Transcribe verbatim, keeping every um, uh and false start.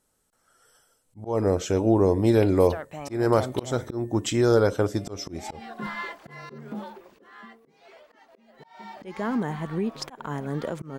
Bueno, seguro, mírenlo. Tiene más cosas que un cuchillo del ejército suizo. Da Gama had reached the island of